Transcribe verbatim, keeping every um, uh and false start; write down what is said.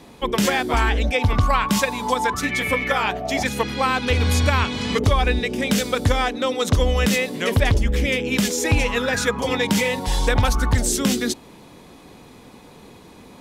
The rabbi and gave him props, said he was a teacher from God. Jesus replied, made him stop. Regarding the kingdom of God, no one's going in. Nope. In fact, you can't even see it unless you're born again. That must have consumed his